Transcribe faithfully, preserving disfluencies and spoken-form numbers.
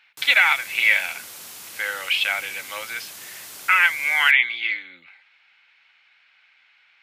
Get out of here, Pharaoh shouted at Moses. I'm warning you.